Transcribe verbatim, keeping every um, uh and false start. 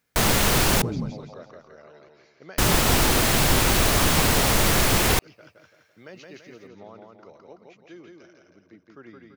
Imagine if you're the mind of God. What would you do with that? It would be pretty